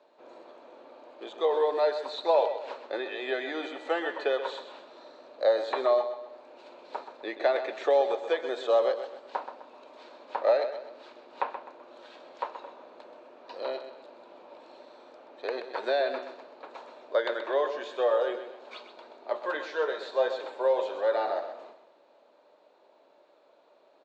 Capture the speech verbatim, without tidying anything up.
Just go real nice and slow. And you use your fingertips as, you know, you kind of control the thickness of it, right? Okay, okay. And then, like in the grocery store, they, I'm pretty sure they slice it frozen right on a